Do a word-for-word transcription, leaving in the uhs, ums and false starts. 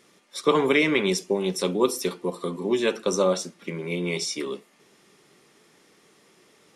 В скором времени исполнится год с тех пор, как Грузия отказалась от применения силы.